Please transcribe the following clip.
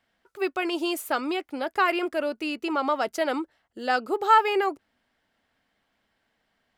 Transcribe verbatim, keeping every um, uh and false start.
विपणिः सम्यक् न कार्यं करोति इति मम वचनं लघुभावेन उक्तम्।